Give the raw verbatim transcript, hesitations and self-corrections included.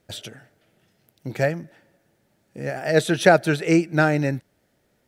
Esther. Okay? Yeah, Esther chapters eight, nine, and